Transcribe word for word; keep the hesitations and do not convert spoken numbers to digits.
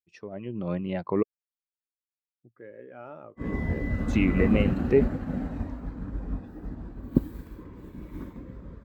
ocho años no venía a Colombia. Okey, ah, okey, okey. Posiblemente